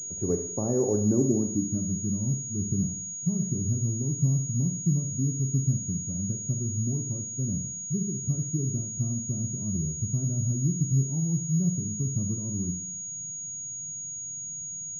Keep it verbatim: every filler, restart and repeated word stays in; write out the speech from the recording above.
To expire or no warranty coverage at all? Listen up. CarShield has a low-cost month-to-month vehicle protection plan that covers more parts than ever. Visit carshield dot com slash audio to find out how you can pay almost nothing for covered auto repair.